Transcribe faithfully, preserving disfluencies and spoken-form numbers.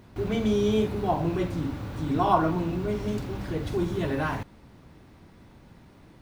กูไม่มีกูบอกมึงไปกี่กี่รอบแล้วมึงไม่ไม่ไม่เคยช่วยเหี้ยอะไรได้